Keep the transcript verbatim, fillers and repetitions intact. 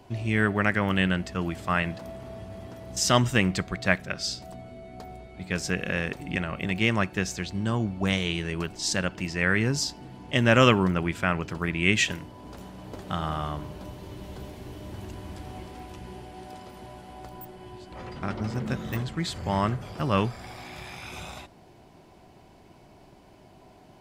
Here, we're not going in until we find something to protect us. Because, uh, you know, in a game like this, there's no way they would set up these areas. And that other room that we found with the radiation. Um, cognizant that things respawn. Hello.